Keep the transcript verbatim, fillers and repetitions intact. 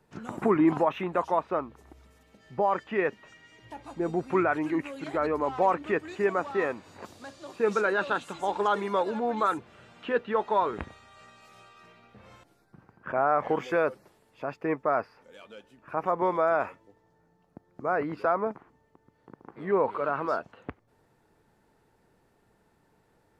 Puling boshingda qolsin. Bor ket. Men bu pullaringga uchib turgan yo'qman. Bor ket, kelma sen. Sen bilan yashashni xohlamayman umuman. Ket yo'qol. Ha, Xurshid, Shashtempas. Xafa bo'lma. Ma, yeysanmi? Yo'q, rahmat.